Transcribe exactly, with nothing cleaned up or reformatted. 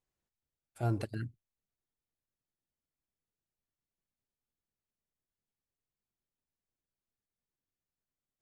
فانت